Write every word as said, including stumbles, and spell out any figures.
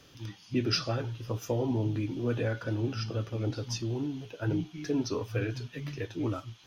Wir beschreiben die Verformung gegenüber der kanonischen Repräsentation mit einem Tensorfeld, erklärt Ola.